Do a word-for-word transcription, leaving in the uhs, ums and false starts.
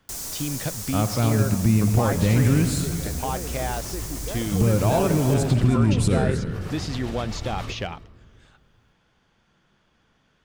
Team beats I found here it to be in part dangerous, to podcast, to but all of it was completely absurd. This is your one-stop shop.